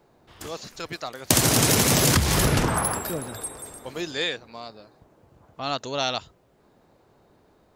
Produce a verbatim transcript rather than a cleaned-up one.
我这个逼打了个头。就是。我没雷，他妈的。完了，毒来了。